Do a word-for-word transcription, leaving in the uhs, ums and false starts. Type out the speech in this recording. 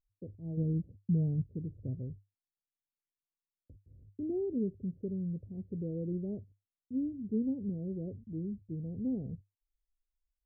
but always more to discover. Humility is considering the possibility that we do not know what we do not know.